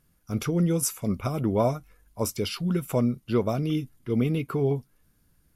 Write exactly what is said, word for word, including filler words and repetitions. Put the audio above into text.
Antonius von Padua aus der Schule von Giovanni Domenico